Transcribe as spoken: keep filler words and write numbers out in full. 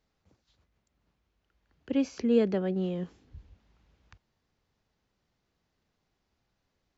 преследование